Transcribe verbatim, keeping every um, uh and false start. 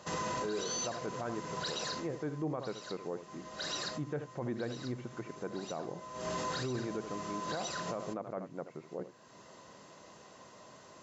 zaprzeczanie przeszłości. Nie, to jest duma też z przeszłości. I też powiedzenie, nie wszystko się wtedy udało. Były niedociągnięcia, trzeba to naprawić na przyszłość.